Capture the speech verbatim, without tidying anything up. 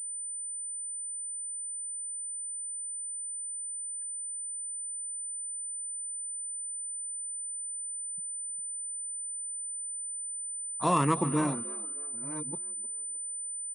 اه هناخد بقى.